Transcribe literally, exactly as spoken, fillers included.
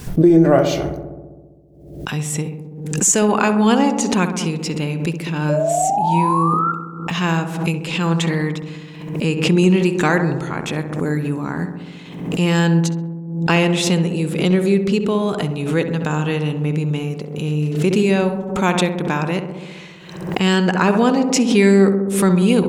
be in Russia. I see. So I wanted to talk to you today because you have encountered a community garden project where you are, and I understand that you've interviewed people and you've written about it and maybe made a video project about it. And I wanted to hear from you.